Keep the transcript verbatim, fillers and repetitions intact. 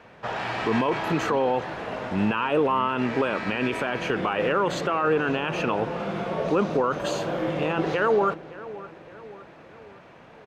Remote control nylon blimp manufactured by Aerostar International, Blimp Works, and Airwork.